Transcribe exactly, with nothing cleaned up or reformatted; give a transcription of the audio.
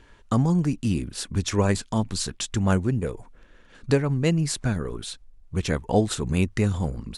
Among the eaves which rise opposite to my window, there are many sparrows which have also made their homes.